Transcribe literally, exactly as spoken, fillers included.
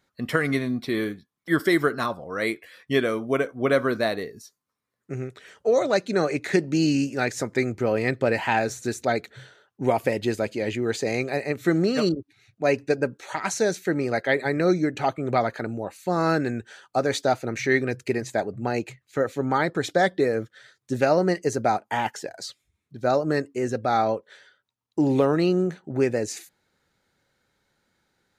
and turning it into your favorite novel, right? You know, what, whatever that is. Mm-hmm. Or like, you know, it could be like something brilliant, but it has this like rough edges, like as you were saying. And, and for me, yep. like the, the process for me, like I, I know you're talking about like kind of more fun and other stuff, and I'm sure you're going to get into that with Mike. For, from my perspective, development is about access. Development is about learning with as